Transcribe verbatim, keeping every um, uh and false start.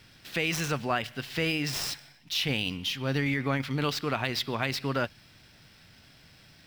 phases of life, the phase change, whether you're going from middle school to high school, high school to